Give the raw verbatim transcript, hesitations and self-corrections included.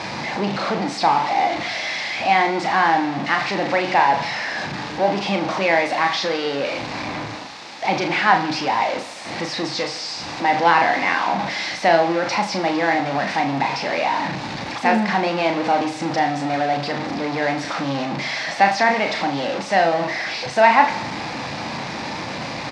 we couldn't stop it. And um, after the breakup, what became clear is actually I didn't have U T Is. This was just my bladder now. So we were testing my urine and they weren't finding bacteria. So I was coming in with all these symptoms and they were like, your, your urine's clean. So that started at twenty-eight. So, so I have